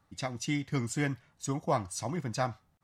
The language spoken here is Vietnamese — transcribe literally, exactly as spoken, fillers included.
trọng chi thường xuyên xuống khoảng sáu mươi phần trăm.